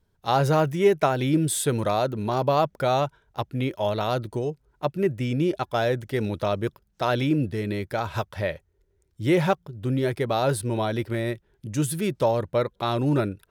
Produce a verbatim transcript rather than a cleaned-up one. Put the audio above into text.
आज़ादीए तालीम से मुराद माँ बाप का अपनी औलाद को अपने दीनी अक़ायद के मुताबिक़ तालीम देने का हक़ है। ये हक़ दुनिया के बाज़ ममालिक में जुज़वी तौर पर क़ानूनन